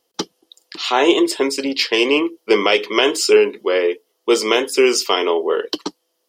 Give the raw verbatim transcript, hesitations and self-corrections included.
High-intensity training the Mike Mentzer way was Mentzer's final work.